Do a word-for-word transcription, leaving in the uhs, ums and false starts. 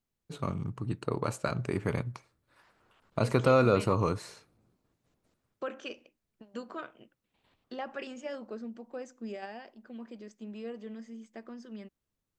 son un poquito bastante diferentes. Más Es que que, todos los ven, ojos. porque Duco, la apariencia de Duco es un poco descuidada y como que Justin Bieber, yo no sé si está consumiendo